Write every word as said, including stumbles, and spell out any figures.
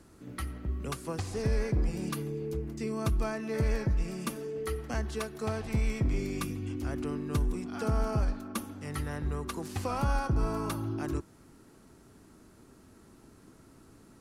No forsake me, Tiwa me, Magic Cody. I don't know we thought, and I know go follow. I know.